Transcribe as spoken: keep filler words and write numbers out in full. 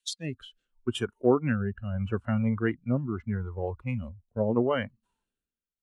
Snakes, which at ordinary times are found in great numbers near the volcano, crawled away.